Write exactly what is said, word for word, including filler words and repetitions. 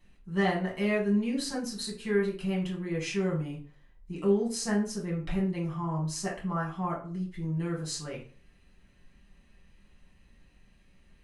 Then, ere the new sense of security came to reassure me, the old sense of impending harm set my heart leaping nervously.